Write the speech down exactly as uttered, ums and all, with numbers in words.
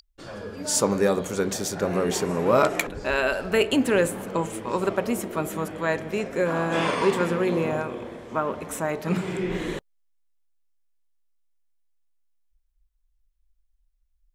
Some of the other presenters have done very similar work. Uh, the interest of, of the participants was quite big, uh, which was really, uh, well, exciting.